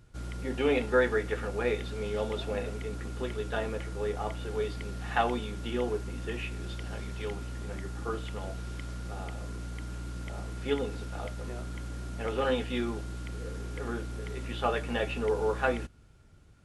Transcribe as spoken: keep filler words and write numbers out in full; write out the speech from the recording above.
you're doing it in very, very different ways. I mean, you almost went in, in completely diametrically opposite ways in how you deal with these issues and how you deal with, you know, your personal um, uh, feelings about them. Yeah. And I was wondering if you ever, if you saw that connection, or, or how you